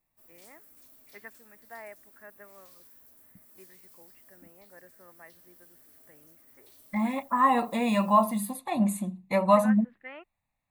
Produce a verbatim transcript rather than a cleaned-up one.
É, eu já fui muito da época dos livros de coach também, agora eu sou mais do livro do suspense. É, ah, eu, ei, eu gosto de suspense. Eu Você gosto gosta de muito. suspense?